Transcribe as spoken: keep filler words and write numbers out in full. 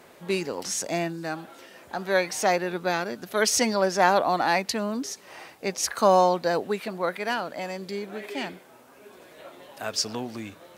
Beatles, and um, I'm very excited about it. The first single is out on iTunes. It's called uh, We Can Work It Out, and indeed we can. Absolutely.